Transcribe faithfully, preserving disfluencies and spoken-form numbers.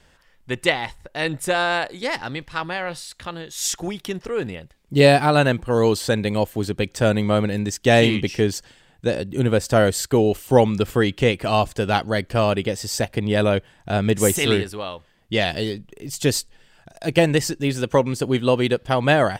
the death. And, uh, yeah, I mean, Palmeiras kind of squeaking through in the end. Yeah, Alan Emperor's sending off was a big turning moment in this game Huge. because the Universitario score from the free kick after that red card. He gets his second yellow uh, midway Silly through. Silly as well. Yeah, it, it's just, again, this these are the problems that we've lobbied at Palmeiras.